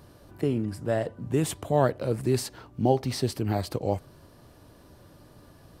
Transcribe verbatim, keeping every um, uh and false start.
things that this part of this multi-system has to offer.